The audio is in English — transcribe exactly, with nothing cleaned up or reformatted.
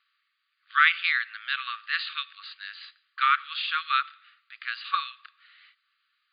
Right here in the middle of this hopelessness, God will show up because hope